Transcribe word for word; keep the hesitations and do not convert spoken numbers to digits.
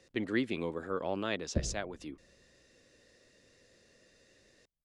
Been grieving over her all night as I sat with you.